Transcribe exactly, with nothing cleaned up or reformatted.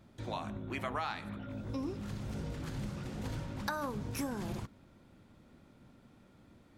Squad, we've arrived. Mm-hmm. Oh, good.